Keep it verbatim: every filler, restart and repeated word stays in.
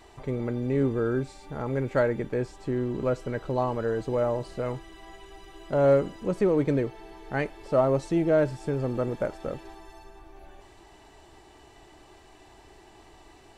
maneuvers. I'm going to try to get this to less than a kilometer as well, so uh, let's see what we can do. Alright, so I will see you guys as soon as I'm done with that stuff.